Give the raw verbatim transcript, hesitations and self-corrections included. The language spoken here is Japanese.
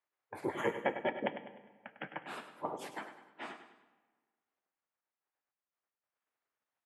マジか。